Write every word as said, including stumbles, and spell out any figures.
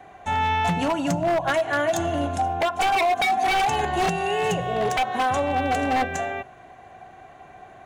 อยู่อยู่ไอไอว่าเอาไปใช้ที่อุตภเปา